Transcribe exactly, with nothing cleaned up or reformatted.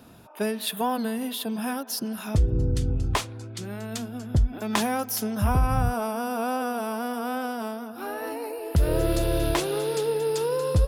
welche Räume ich im Herzen hab, ja, im Herzen hab.